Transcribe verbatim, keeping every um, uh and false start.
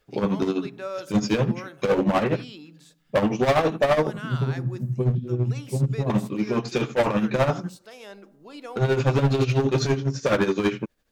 quando distanciamos, que é o Maia, vamos lá e tal, depois pronto, o jogo ser fora em casa, fazemos as deslocações necessárias. Hoje,